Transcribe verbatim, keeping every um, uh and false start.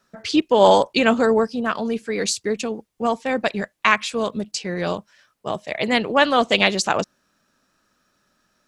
people, you know, who are working not only for your spiritual welfare, but your actual material welfare. And then one little thing I just thought was